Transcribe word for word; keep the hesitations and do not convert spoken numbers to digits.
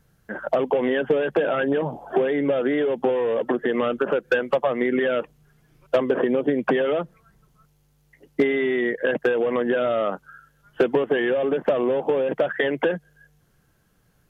al comienzo de este año fue invadido por aproximadamente setenta familias campesinos sin tierra y este bueno ya se procedió al desalojo de esta gente